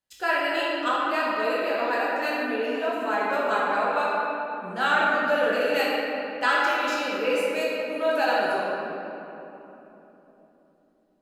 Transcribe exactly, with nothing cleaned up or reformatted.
राजकारण्यांनी आपल्या गैरवेव्हारांतल्यान मेळिल्लो फायदो वाटावपाक नाड मुद्दो लडयल्ल्यान तांचेविशीं रेस्पेत उणो जाला म्हजो.